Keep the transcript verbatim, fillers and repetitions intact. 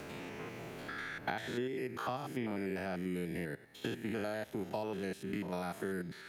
Actually, it cost me money to have you in here, just because I have to apologize to people after